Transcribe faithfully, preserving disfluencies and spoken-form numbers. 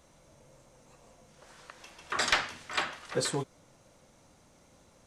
This will